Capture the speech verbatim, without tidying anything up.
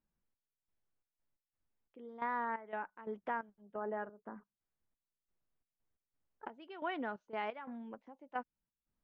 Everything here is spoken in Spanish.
Claro, al tanto, alerta. Así que bueno, o sea, era un- ya se está.